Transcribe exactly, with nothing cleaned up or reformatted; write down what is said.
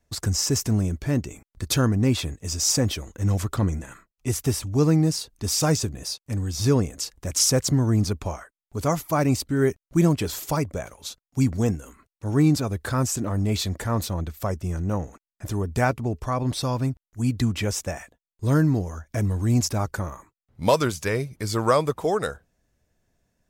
was consistently impending, determination is essential in overcoming them. It's this willingness, decisiveness, and resilience that sets Marines apart. With our fighting spirit, we don't just fight battles, we win them. Marines are the constant our nation counts on to fight the unknown. And through adaptable problem solving, we do just that. Learn more at marines dot com. Mother's Day is around the corner.